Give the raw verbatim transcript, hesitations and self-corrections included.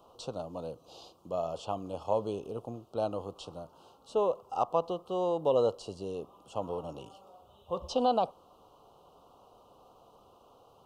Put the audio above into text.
হচ্ছে না, মানে বা সামনে হবে এরকম প্ল্যানও হচ্ছে না। সো আপাতত বলা যাচ্ছে যে সম্ভাবনা নেই, হচ্ছে না না